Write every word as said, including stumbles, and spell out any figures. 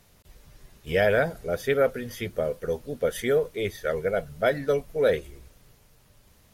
I ara la seva principal preocupació és el gran ball del col·legi.